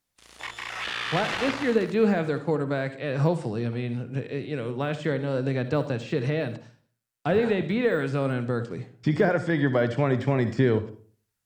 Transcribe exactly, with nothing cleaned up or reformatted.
Well, this year they do have their quarterback, hopefully. I mean, you know, last year I know that they got dealt that shit hand. I think they beat Arizona and Berkeley. You got to figure by twenty twenty-two,